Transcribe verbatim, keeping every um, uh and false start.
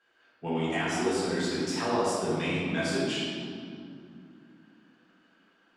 When we ask listeners to tell us the main message,